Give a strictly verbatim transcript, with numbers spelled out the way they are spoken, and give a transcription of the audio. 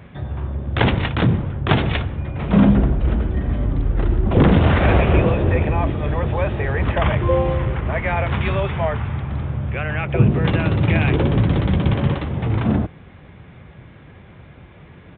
Kilo's taking off from the northwest here, incoming. I got him. Kilo's marked. Gunner, knock those birds out of the sky.